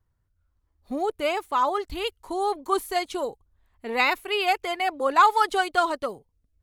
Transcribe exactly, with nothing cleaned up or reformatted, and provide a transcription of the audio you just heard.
હું તે ફાઉલથી ખૂબ ગુસ્સે છું! રેફરીએ તેને બોલાવવો જોઈતો હતો.